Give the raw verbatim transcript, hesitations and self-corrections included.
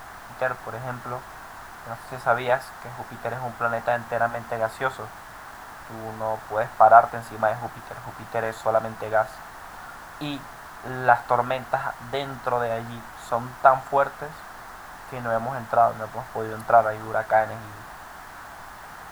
Júpiter, por ejemplo, no sé si sabías que Júpiter es un planeta enteramente gaseoso. Tú no puedes pararte encima de Júpiter. Júpiter es solamente gas. Y las tormentas dentro de allí son tan fuertes que no hemos entrado, no hemos podido entrar. Hay huracanes